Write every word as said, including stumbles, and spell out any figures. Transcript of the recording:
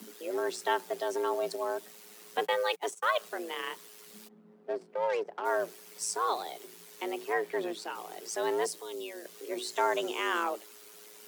humor stuff that doesn't always work. But then, like, aside from that, the stories are solid, and the characters are solid. So in this one, you're you're starting out